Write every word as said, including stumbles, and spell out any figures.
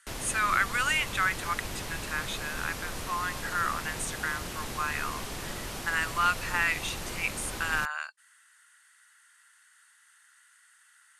So I really enjoyed talking to Natasha. I've been following her on Instagram for a while, and I love how she takes uh,